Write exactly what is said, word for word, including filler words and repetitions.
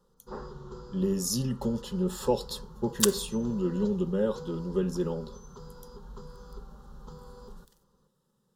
Les îles comptent une forte population de lions de mer de Nouvelle-Zélande.